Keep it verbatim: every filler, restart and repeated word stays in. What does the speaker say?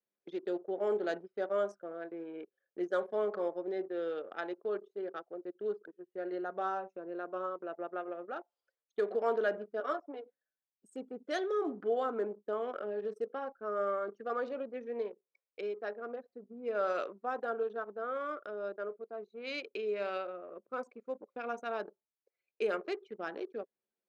J'étais au courant de la différence quand les les enfants, quand on revenait de à l'école, tu sais, ils racontaient tous que je suis allé là-bas, je suis allé là-bas, bla bla bla bla bla. J'étais au courant de la différence, mais c'était tellement beau en même temps, heu, je sais pas, quand tu vas manger le déjeuner et ta grand-mère te dit, heu: «Va dans le jardin, heu, dans le potager et heu, prends ce qu'il faut pour faire la salade» et en fait, tu vas aller, tu vas